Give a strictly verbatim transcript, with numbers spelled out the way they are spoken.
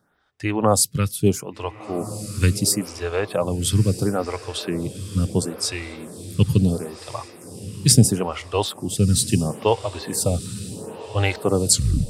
Ty u nás pracuješ od roku dvetisícdeväť, ale už zhruba trinásť rokov si na pozícii obchodného riaditeľa. Myslím si, že máš dosť skúseností na to, aby si sa o niektoré veci